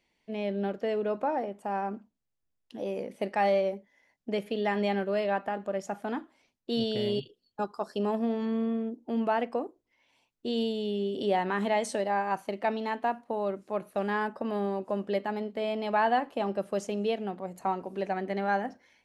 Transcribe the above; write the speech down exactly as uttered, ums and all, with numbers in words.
en el norte de Europa, está eh, cerca de, de Finlandia, Noruega, tal, por esa zona. Ok. Y nos cogimos un, un barco y, y además era eso, era hacer caminatas por, por zonas como completamente nevadas, que aunque fuese invierno, pues estaban completamente nevadas.